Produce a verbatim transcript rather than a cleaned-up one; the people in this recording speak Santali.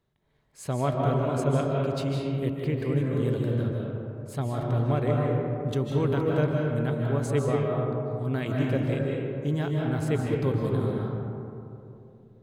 ᱥᱟᱶᱟᱨ ᱛᱟᱞᱢᱟ ᱥᱟᱞᱟᱜ ᱠᱤᱪᱷᱤ ᱮᱴᱠᱮᱴᱚᱲᱮᱧ ᱧᱮᱞ ᱟᱠᱟᱫᱟ ᱾ ᱥᱟᱶᱟᱨ ᱛᱟᱞᱢᱟ ᱨᱮ ᱡᱳᱜᱽᱜᱚ ᱰᱟᱠᱛᱟᱨ ᱢᱮᱱᱟᱜ ᱠᱚᱣᱟ ᱥᱮ ᱵᱟᱝ ᱚᱱᱟ ᱤᱫᱤ ᱠᱟᱛᱮ ᱤᱧᱟᱹᱜ ᱱᱟᱥᱮ ᱵᱚᱛᱚᱨ ᱢᱮᱱᱟᱜᱼᱟ ᱾